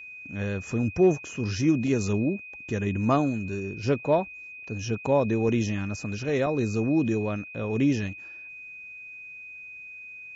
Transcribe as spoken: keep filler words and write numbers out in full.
foi um povo que surgiu de Esaú, que era irmão de Jacó. Portanto, Jacó deu origem à nação de Israel, Esaú deu a, a origem